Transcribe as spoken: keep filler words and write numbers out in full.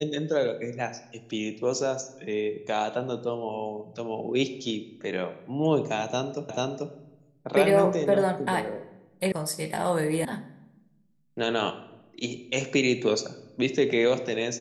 Dentro de lo que es las espirituosas, eh, cada tanto tomo, tomo whisky, pero muy cada tanto, cada tanto. Pero, Realmente no es perdón, ah, tipo. ¿es considerado bebida? No, no. Y espirituosa. Viste que vos tenés